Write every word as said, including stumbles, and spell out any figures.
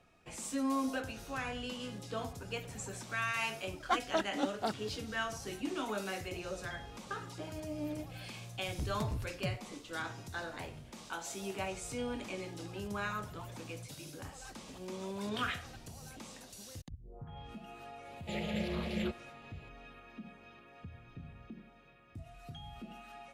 soon, but before I leave, don't forget to subscribe and click on that notification bell so you know when my videos are popping. And don't forget to drop a like. I'll see you guys soon, and in the meanwhile, don't forget to be blessed. Mwah! Peace out.